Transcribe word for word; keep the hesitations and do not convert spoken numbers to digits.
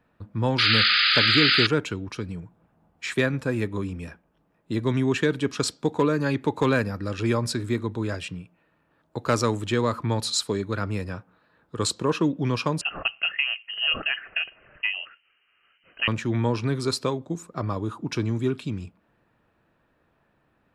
możny, tak wielkie rzeczy uczynił. Święte Jego imię. Jego miłosierdzie przez pokolenia i pokolenia dla żyjących w Jego bojaźni. Okazał w dziełach moc swojego ramienia. Rozproszył unoszących możnych ze stołków, a małych uczynił wielkimi.